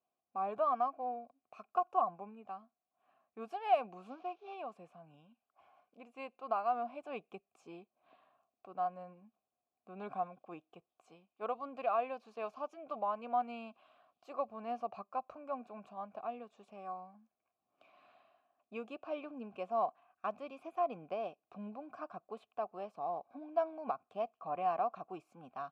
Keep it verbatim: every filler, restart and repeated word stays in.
말도 안 하고 바깥도 안 봅니다. 요즘에 무슨 색이에요 세상이. 이제 또 나가면 해져 있겠지. 또 나는 눈을 감고 있겠지. 여러분들이 알려주세요. 사진도 많이 많이 찍어 보내서 바깥 풍경 좀 저한테 알려주세요. 육이팔육님께서 아들이 세 살인데 붕붕카 갖고 싶다고 해서 홍당무 마켓 거래하러 가고 있습니다.